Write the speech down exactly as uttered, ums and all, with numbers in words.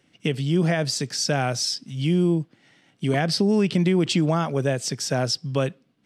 if you have success, you you absolutely can do what you want with that success, but